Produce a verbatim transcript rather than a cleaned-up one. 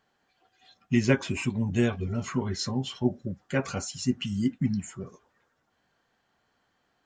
Les axes secondaires de l'inflorescence regroupent quatre à six épillets uniflores.